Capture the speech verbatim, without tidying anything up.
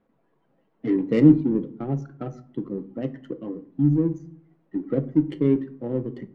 And then he would ask us to go back to our easels and replicate all the technology